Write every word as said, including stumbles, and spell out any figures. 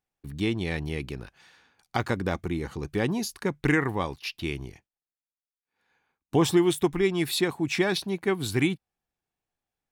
Евгения Онегина, а когда приехала пианистка, прервал чтение. После выступлений всех участников зрители